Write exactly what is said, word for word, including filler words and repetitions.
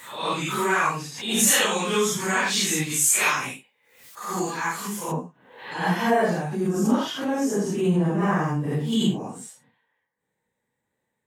on the ground instead of on those branches in the sky. Called Akufo, a herder who was much closer to being a man than he was.